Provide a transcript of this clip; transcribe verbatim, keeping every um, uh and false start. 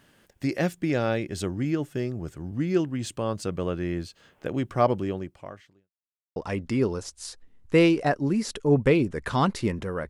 The F B I is a real thing with real responsibilities that we probably only partially... Idealists, they at least obey the Kantian directive.